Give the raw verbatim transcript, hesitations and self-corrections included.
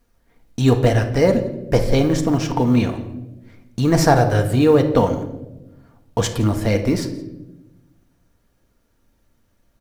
Η οπερατέρ πεθαίνει στο νοσοκομείο. Είναι σαράντα δύο ετών. Ο σκηνοθέτης